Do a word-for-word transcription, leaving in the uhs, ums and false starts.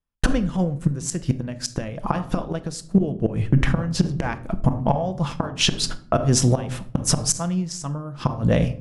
Coming home from the city the next day, I felt like a schoolboy who turns his back upon all the hardships of his life on some sunny summer holiday.